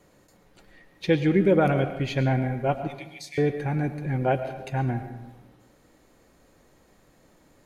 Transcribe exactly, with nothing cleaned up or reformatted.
چجوری ببرمت پیش ننه وقتی دویست تنت انقدر کمه؟